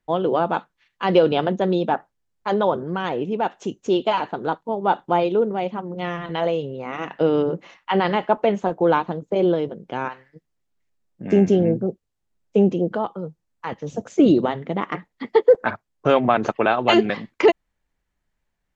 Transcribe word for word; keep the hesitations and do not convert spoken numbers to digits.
หรือว่าแบบอ่ะเดี๋ยวเนี้ยมันจะมีแบบถนนใหม่ที่แบบชิคๆอะสำหรับพวกแบบวัยรุ่นวัยทำงานอะไรอย่างเงี้ยเอออันนั้นอะก็เป็นซากุระทั้งเส้นเลยเหมือนกันอืจริงมๆจริงๆก็เอออาจจะสักสี่วันก็ได้อะอ่ะเพิ่มวันสักุระวันหนึ่ง